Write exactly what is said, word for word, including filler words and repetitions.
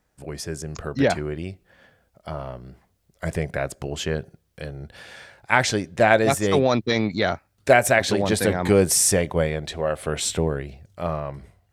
voices in perpetuity. Yeah. Um, I think that's bullshit. And actually, that is that's a, the one thing. Yeah, that's actually just a I'm... good segue into our first story. Um,